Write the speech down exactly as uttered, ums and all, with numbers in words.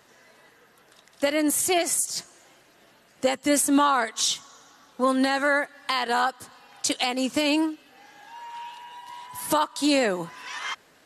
that insist that this march will never add up to anything, fuck you.